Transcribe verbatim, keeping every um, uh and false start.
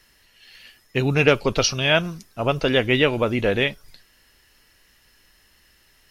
Egunerokotasunean abantailak gehiago badira ere.